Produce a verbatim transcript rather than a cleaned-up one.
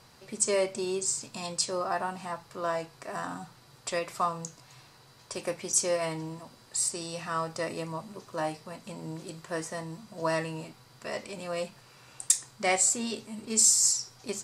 picture this and so I don't have like uh, trade form take a picture and see how the earmuff look like when in in person wearing it. But anyway, that's it. It's it's